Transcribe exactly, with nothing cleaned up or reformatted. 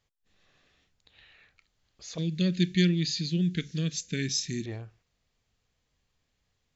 солдаты первый сезон пятнадцатая серия